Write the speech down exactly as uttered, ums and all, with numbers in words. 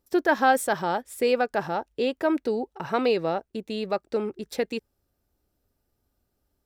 वस्तुतः सः सेवकः एकं तु अहमेव इति वक्तुम् इच्छति।